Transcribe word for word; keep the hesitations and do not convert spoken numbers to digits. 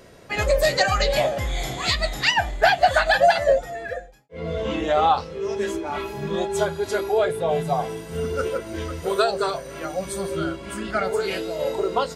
Mày đâu cái gì cho đâu đi nhỉ?いや、どうですか？めちゃくちゃ怖いさ、おさん。もうなんか、いや、本当そうですね。次から次へと。これマジ